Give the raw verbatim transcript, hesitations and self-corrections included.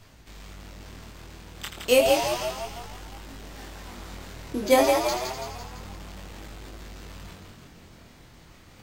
If just